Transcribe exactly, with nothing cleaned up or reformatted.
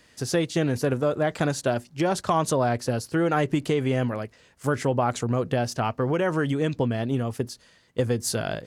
S S H in instead of th- that kind of stuff, just console access through an I P K V M or like VirtualBox remote desktop or whatever you implement. You know, if it's if it's uh,